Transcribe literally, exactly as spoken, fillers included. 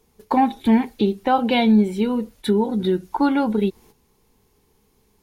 Le canton est organisé autour de Colobry.